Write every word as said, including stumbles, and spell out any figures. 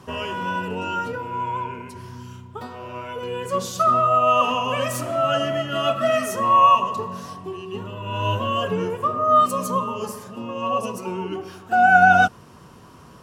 Heiland, alles Schatz, sei mir besagt,